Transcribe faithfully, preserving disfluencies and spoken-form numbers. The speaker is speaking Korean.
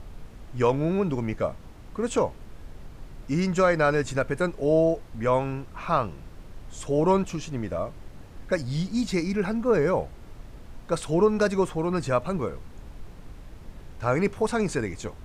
영웅은 누굽니까? 그렇죠. 인조의 난을 진압했던 오명항, 소론 출신입니다. 그러니까 이의제의를 한 거예요. 그러니까 소론 가지고 소론을 제압한 거예요. 당연히 포상이 있어야 되겠죠.